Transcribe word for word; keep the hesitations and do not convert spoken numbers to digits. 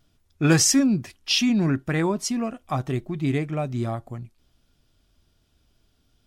Lăsând cinul preoților, a trecut direct la diaconi.